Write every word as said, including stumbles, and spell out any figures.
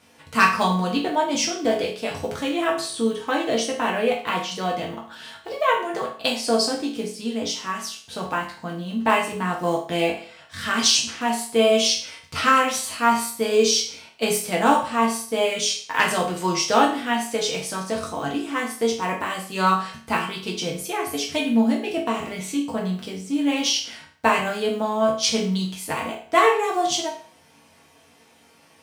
تکاملی به ما نشون داده که خب خیلی هم سودهایی داشته برای اجداد ما، ولی در مورد اون احساساتی که زیرش هست صحبت کنیم. بعضی مواقع خشم هستش، ترس هستش، اضطراب هستش، عذاب وجدان هستش، احساس خاری هستش، برای بعضیا تحریک جنسی هستش. خیلی مهمه که بررسی کنیم که زیرش برای ما چه میگذره. در روانشناسی